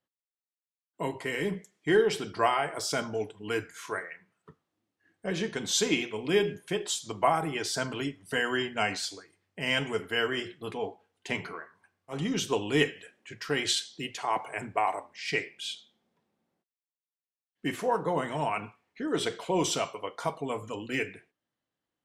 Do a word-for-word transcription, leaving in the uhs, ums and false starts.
Okay, here's the dry assembled lid frame. As you can see, the lid fits the body assembly very nicely and with very little tinkering. I'll use the lid to trace the top and bottom shapes. Before going on, here is a close-up of a couple of the lid